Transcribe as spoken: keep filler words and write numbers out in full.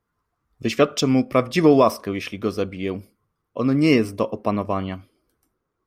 "Wyświadczę mu prawdziwą łaskę, jeśli go zabiję; on nie jest do opanowania."